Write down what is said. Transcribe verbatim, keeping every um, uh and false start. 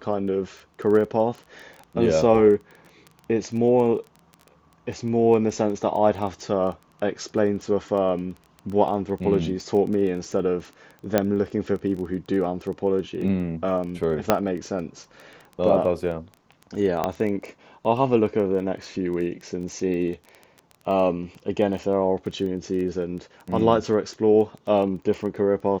kind of career path, and yeah. so it's more it's more in the sense that I'd have to explain to a firm what anthropology has mm. taught me instead of them looking for people who do anthropology. Mm, um, true. If that makes sense. Oh, but, that does, yeah. Yeah, I think I'll have a look over the next few weeks and see, um, again, if there are opportunities, and mm. I'd like to explore um, different career paths